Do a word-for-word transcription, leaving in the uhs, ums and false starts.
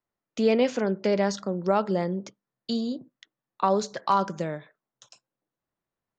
Tiene fronteras con Rogaland y Aust-Agder.